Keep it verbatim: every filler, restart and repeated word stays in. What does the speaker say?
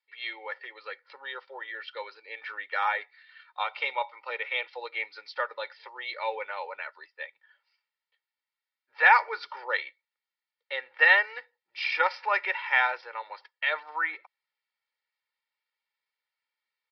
debut, I think it was like three or four years ago as an injury guy. Uh, came up and played a handful of games and started like three oh and oh and everything. That was great. And then, just like it has in almost every